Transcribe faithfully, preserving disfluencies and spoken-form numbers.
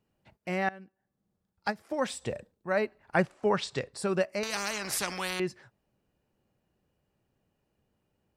And I forced it, right? I forced it. So the A I in some ways